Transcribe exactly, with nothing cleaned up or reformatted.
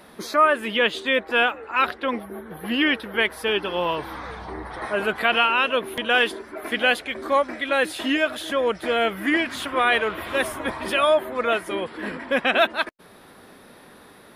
Scheiße, hier steht äh, Achtung, Wildwechsel drauf. Also keine Ahnung, vielleicht, vielleicht gekommen gleich Hirsche und äh, Wildschwein und fressen mich auf oder so.